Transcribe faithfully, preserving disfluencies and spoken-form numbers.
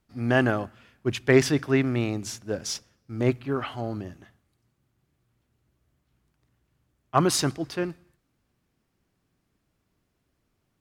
meno, which basically means this: make your home in. I'm a simpleton.